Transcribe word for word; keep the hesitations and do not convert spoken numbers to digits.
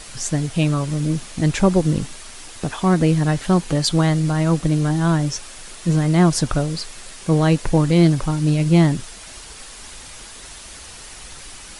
then came over me and troubled me, but hardly had I felt this when, by opening my eyes, as I now suppose, the light poured in upon me again.